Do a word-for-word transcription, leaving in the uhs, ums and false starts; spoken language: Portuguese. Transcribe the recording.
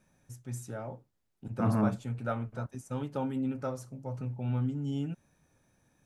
especial. Então os pais Aham. tinham que dar muita atenção. Então o menino estava se comportando como uma menina